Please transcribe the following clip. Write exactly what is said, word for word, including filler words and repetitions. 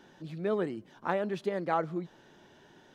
humility. I understand, God, who